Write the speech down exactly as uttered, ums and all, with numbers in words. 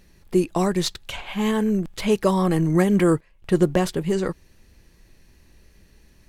the artist can take on and render to the best of his or